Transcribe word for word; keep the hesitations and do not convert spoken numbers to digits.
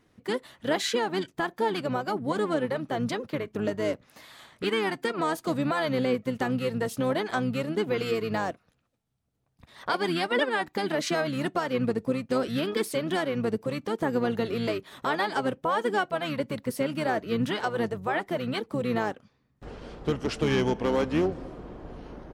ரஷ்யாவில் தற்காலிகமாக ஒரு வருடம் தஞ்சம் கிடைத்துள்ளது. இதையடுத்து மாஸ்கோ விமான நிலையத்தில் தங்கியிருந்த ஸ்னோடன் அங்கிருந்து வெளியேறினார். அவர் எவ்வளவு நாட்கள் ரஷ்யாவில் இருப்பார் என்பது குறித்தோ எங்கு சென்றார் என்பது குறித்தோ தகவல்கள் இல்லை. ஆனால் அவர் பாதுகாப்பான இடத்திற்கு செல்கிறார் என்று அவரது வழக்கறிஞர் கூறினார்.